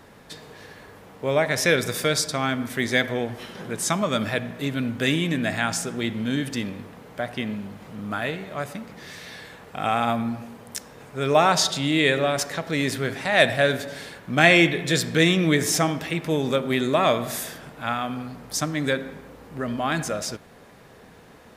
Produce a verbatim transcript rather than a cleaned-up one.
Well, like I said, it was the first time, for example, that some of them had even been in the house that we'd moved in back in May, I think. Um, the last year, the last couple of years we've had have made just being with some people that we love um, something that reminds us of